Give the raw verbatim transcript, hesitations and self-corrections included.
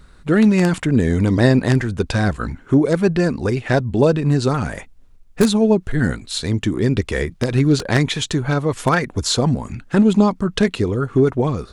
During the afternoon, a man entered the tavern who evidently had blood in his eye. His whole appearance seemed to indicate that he was anxious to have a fight with someone and was not particular who it was.